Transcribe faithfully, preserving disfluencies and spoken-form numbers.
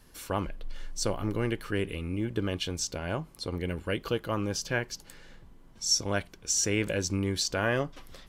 from it. So I'm going to create a new dimension style. So I'm going to right click on this text, select Save as New Style,